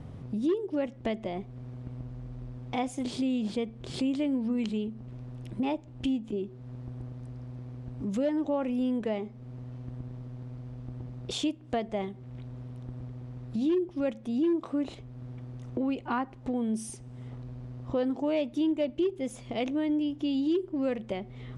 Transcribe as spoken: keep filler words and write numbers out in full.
Yingward bada. As li jet liling wuli. Met pidi. Vengor yinga. Shit bada. Yingward yingul. Ui at puns. When we dinga bites, Almaniki yingward.